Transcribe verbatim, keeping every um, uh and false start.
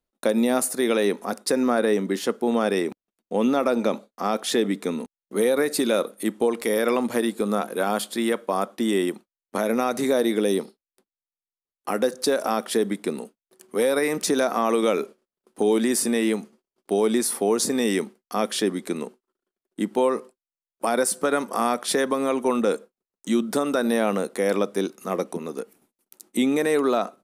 കന്യാസ്ത്രീകളെയും അച്ഛന്മാരെയും ബിഷപ്പുമാരെയും ഒന്നടങ്കം ആക്ഷേപിക്കുന്നു. വേറെ ചിലർ ഇപ്പോൾ കേരളം ഭരിക്കുന്ന രാഷ്ട്രീയ പാർട്ടിയെയും ഭരണാധികാരികളെയും അടച്ച് ആക്ഷേപിക്കുന്നു. വേറെയും ചില ആളുകൾ പോലീസിനെയും പോലീസ് ഫോഴ്സിനെയും ആക്ഷേപിക്കുന്നു. ഇപ്പോൾ പരസ്പരം ആക്ഷേപങ്ങൾ കൊണ്ട് യുദ്ധം തന്നെയാണ് കേരളത്തിൽ നടക്കുന്നത്. ഇങ്ങനെയുള്ള